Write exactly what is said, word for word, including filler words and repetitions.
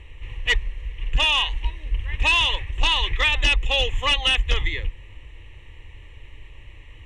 Hey, Paul! Paul! Paul, grab that pole front left of you.